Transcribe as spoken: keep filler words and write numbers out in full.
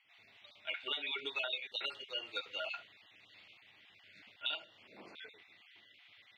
अठरा निवडणुका आल्या की त्यालाच मतदान करता.